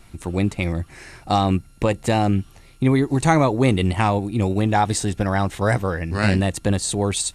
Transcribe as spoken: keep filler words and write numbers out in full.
for Windtamer. Um, but, um, you know, we're, we're talking about wind and how, you know, wind obviously has been around forever, and, right. and that's been a source